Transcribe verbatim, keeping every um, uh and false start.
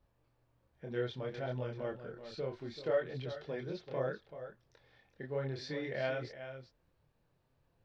And there's my timeline marker. So if we start and just play this part, you're going to see as